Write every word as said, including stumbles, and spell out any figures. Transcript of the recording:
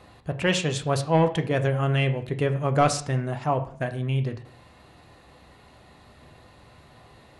Patricius was altogether unable to give Augustine the help that he needed.